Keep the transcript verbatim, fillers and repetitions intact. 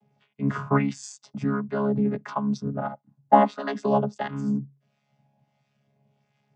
increased durability that comes with that. That actually makes a lot of sense.